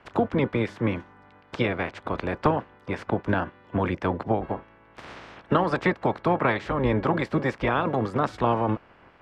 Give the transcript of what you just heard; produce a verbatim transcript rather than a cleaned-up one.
skupni pesmi, ki je več kot le to, je skupna molitev k Bogu. No, v začetku oktobra je šel njen drugi studijski album z naslovom